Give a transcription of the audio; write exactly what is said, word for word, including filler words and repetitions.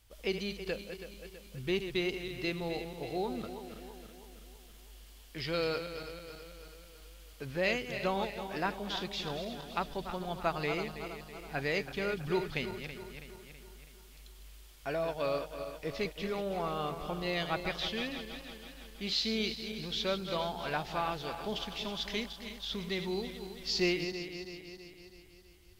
Edit B P Demo Room. Je vais dans la construction à proprement parler avec Blueprint. Alors, euh, effectuons un premier aperçu. Ici, nous sommes dans la phase construction script. Souvenez-vous, c'est